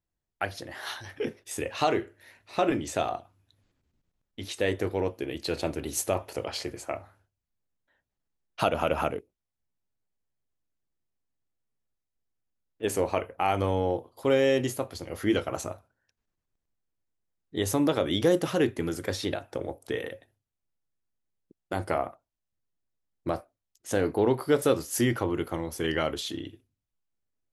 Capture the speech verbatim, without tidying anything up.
秋じゃない。失礼。春。春にさ、行きたいところっていうのを一応ちゃんとリストアップとかしててさ。春、春、春。え、そう、春。あの、これリストアップしたのが冬だからさ。いや、その中で意外と春って難しいなって思って、なんか、まあ、最後ご、ろくがつだと梅雨被る可能性があるし、